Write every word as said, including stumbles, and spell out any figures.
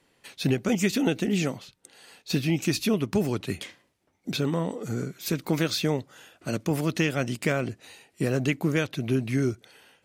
Ce n'est pas une question d'intelligence, c'est une question de pauvreté. Seulement, euh, cette conversion à la pauvreté radicale et à la découverte de Dieu